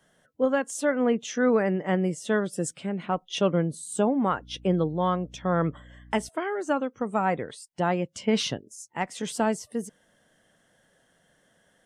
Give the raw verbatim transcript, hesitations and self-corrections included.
Well, that's certainly true, and, and these services can help children so much in the long term. As far as other providers, dietitians, exercise physicians,